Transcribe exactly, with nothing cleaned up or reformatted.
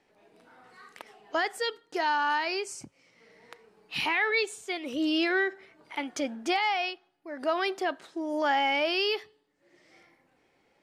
What's up, guys? Harrison here, and today we're going to play